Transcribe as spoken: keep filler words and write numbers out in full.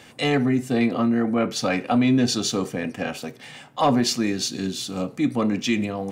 everything on their website. I mean, this is so fantastic. Obviously, as, as uh, people into genealogy,